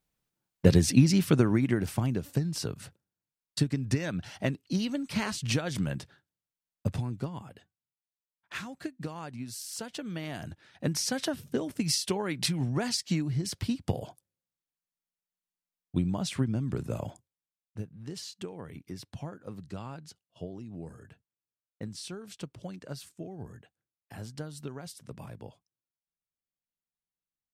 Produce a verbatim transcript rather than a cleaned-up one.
that is easy for the reader to find offensive, to condemn, and even cast judgment upon God. How could God use such a man and such a filthy story to rescue his people? We must remember, though, that this story is part of God's holy word and serves to point us forward, as does the rest of the Bible.